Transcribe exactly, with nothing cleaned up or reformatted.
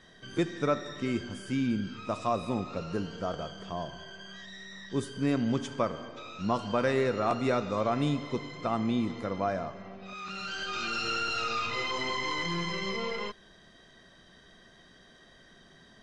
फितरत के हसीन तकाज़ों का दिल दादा था। उसने मुझ पर मकबरे राबिया दौरानी को तामीर करवाया।